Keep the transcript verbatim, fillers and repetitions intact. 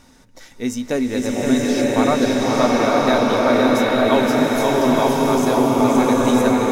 Ezitările de moment și paradele notabile ale Mihai au ținut la ora zero, repriză.